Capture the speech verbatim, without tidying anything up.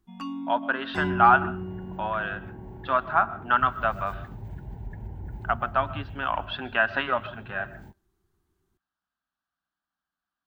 Operation लाल, और चौथा none of the above. आप बताओ कि इसमें ऑप्शन क्या है, सही ऑप्शन क्या है?